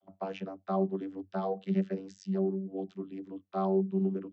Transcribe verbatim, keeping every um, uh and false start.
a página tal do livro tal, que referencia o outro livro tal, do número